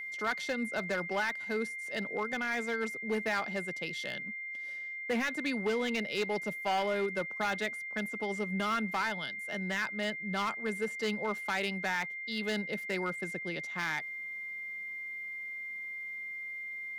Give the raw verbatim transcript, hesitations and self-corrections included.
instructions of their black hosts and organizers without hesitation. They had to be willing and able to follow the project's principles of nonviolence, and that meant not resisting or fighting back even if they were physically attacked.